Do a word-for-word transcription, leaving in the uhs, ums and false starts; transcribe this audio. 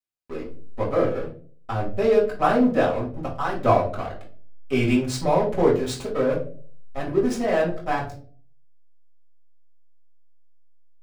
For her, Althea climbed down from the high dog-cart, aiding small Porges to earth, and with his hand clasped